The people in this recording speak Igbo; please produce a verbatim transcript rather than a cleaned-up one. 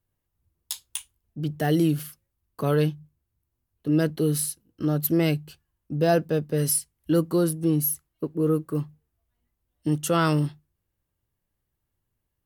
bitter leaf, curry, tomatoes, nutmeg, bell peppers, locust beans, okporoko, nchụanwụ.